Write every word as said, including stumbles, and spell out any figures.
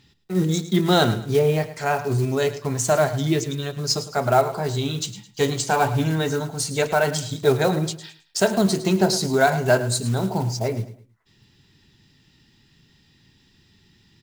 E, e, mano, e aí a, os moleques começaram a rir, as meninas começaram a ficar bravas com a gente, que a gente tava rindo, mas eu não conseguia parar de rir. Eu realmente... Sabe quando você tenta segurar a risada e você não consegue?